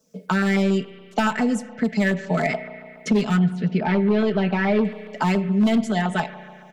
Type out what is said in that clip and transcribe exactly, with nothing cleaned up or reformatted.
I thought I was prepared for it, to be honest with you. I really, like, I, I mentally, I was like,